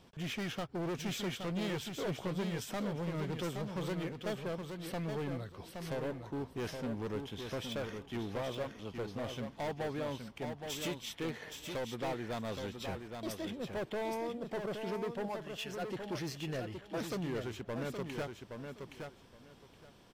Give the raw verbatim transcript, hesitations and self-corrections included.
Dzisiejsza uroczystość to nie jest obchodzenie stanu wojennego, to jest obchodzenie ofiar stanu wojennego. Co roku jestem w uroczystościach i uważam, że to jest naszym obowiązkiem czcić tych, co oddali za nas życie. Jesteśmy po to po prostu, żeby pomodlić się za tych, którzy zginęli. Jest to miłe, że się pamięta kwiat.